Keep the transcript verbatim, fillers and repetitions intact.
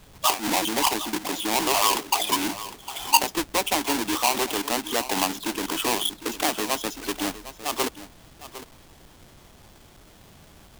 Imaginez cette situation absolue. Parce que toi, tu es en train de défendre quelqu'un qui a commandité quelque chose. Est-ce qu'en faisant ça, s'il te plaît?